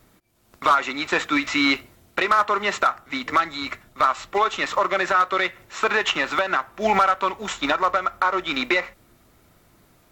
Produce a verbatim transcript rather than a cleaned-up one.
Vážení cestující, primátor města Vít Mandík vás společně s organizátory srdečně zve na půlmaraton Ústí nad Labem a rodinný běh